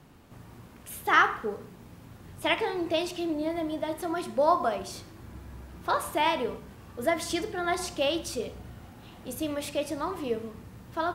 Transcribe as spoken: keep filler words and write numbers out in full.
Saco! Será que eu não entende que as meninas da minha idade são umas bobas? Fala sério! Usar vestido pra andar de skate. E sim, meu skate eu não vivo. Fala